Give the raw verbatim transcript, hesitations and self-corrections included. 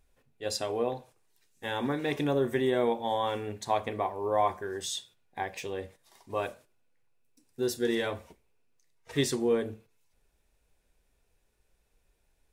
Yes, I will. And I might make another video on talking about rockers, actually. But this video, piece of wood.